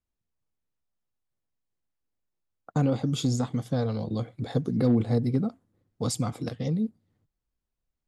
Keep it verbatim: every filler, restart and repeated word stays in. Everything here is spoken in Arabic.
انا ما بحبش الزحمه فعلا والله، بحب الجو الهادي كده واسمع في الاغاني.